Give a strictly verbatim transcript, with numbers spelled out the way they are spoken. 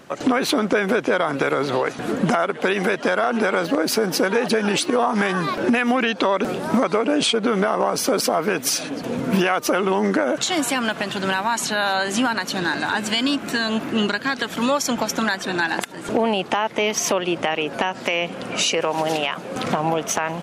Noi suntem veterani de război, dar prin veterani de război se înțelege niște oameni nemuritori. Vă doresc și dumneavoastră să aveți viață lungă. Ce înseamnă pentru dumneavoastră Ziua Națională? Ați venit îmbrăcată frumos în costum național astăzi. Unitate, solidaritate și România. La mulți ani!